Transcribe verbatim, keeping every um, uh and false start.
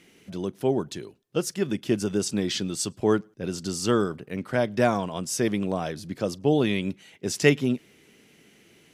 to look forward to. Let's give the kids of this nation the support that is deserved and crack down on saving lives, because bullying is taking